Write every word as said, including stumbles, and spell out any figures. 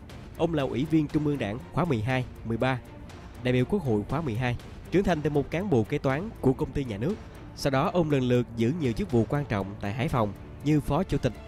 Ông là Ủy viên Trung ương Đảng khóa mười hai, mười ba, đại biểu Quốc hội khóa mười hai, trưởng thành từ một cán bộ kế toán của công ty nhà nước. Sau đó ông lần lượt giữ nhiều chức vụ quan trọng tại Hải Phòng như Phó Chủ tịch